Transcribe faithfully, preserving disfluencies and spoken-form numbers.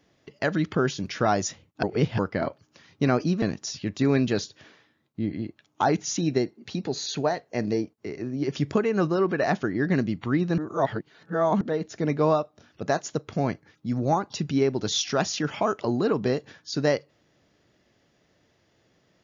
every person tries a workout. You know, even it's you're doing just you. I see that people sweat, and they if you put in a little bit of effort, you're going to be breathing. Your heart rate's going to go up. But that's the point. You want to be able to stress your heart a little bit so that